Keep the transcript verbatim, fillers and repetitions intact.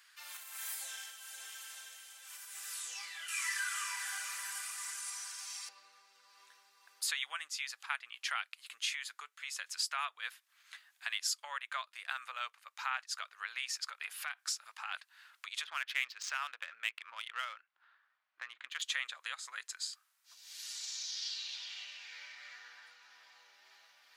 So you're wanting to use a pad in your track, you can choose a good preset to start with, and it's already got the envelope of a pad, it's got the release, it's got the effects of a pad, but you just want to change the sound a bit and make it more your own. Then you can just change out the oscillators.